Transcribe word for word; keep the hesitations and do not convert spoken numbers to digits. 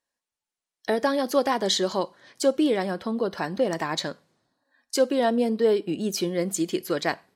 而当要做大的时候，就必然要通过团队来达成，就必然面对与一群人集体作战，